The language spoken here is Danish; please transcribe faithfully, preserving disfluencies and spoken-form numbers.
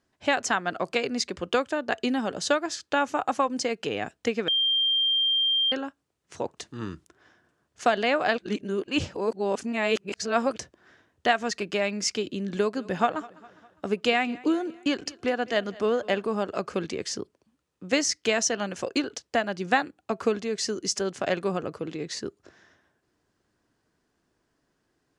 Her tager man organiske produkter, der indeholder sukkerstoffer, og får dem til at gære. Det kan være eller frugt. Mm. For at lave alt lige nu, lige er ikke så hugt. Derfor skal gæringen ske i en lukket beholder, og ved gæring uden ilt bliver der dannet både alkohol og kuldioxid. Hvis gærcellerne får ilt, danner de vand og kuldioxid i stedet for alkohol og kuldioxid.